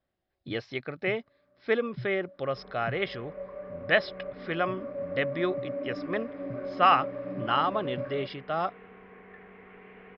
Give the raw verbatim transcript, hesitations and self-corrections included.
यस्य कृते फिल्म् फेर् पुरस्कारेषु best film debut इत्यस्मिन् सा नामनिर्देशिता।